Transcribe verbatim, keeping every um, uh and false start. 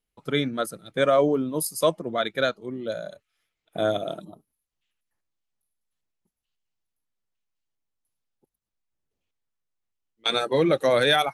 سطرين مثلا، هتقرا اول نص سطر وبعد كده هتقول آه ما انا بقول لك اه، هي على